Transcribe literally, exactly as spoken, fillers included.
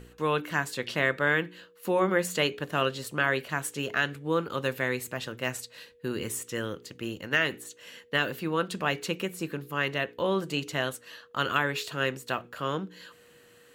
broadcaster Claire Byrne, former state pathologist Mary Cassidy, and one other very special guest who is still to be announced. Now, if you want to buy tickets, you can find out all the details on irish times dot com.